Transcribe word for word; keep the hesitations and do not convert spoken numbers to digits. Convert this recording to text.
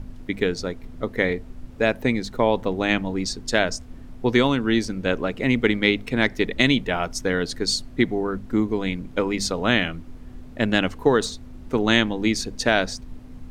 because like, okay, that thing is called the Lamb-Elisa test. Well, the only reason that like anybody made connected any dots there is because people were Googling Elisa Lam. And then, of course, the Lamb-Elisa test